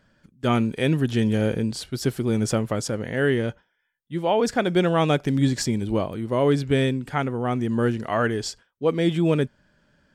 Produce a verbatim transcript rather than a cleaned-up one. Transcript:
done in Virginia and specifically in the seven five seven area, you've always kind of been around like the music scene as well. You've always been kind of around the emerging artists. What made you want to